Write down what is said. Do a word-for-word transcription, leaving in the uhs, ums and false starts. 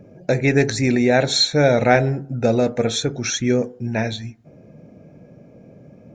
Hagué d'exiliar-se arran de la persecució nazi.